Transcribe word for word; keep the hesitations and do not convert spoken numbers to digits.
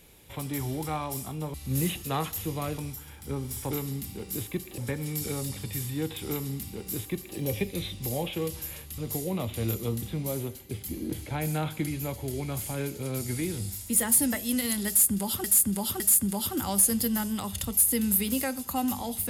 von DEHOGA und anderen nicht nachzuweisen. Es gibt, Ben ähm, kritisiert, ähm, es gibt in der Fitnessbranche Corona-Fälle, äh, beziehungsweise es ist kein nachgewiesener Corona-Fall äh, gewesen. Wie sah es denn bei Ihnen in den letzten Wochen, letzten Wochen, letzten Wochen aus? Sind denn dann auch trotzdem weniger gekommen, auch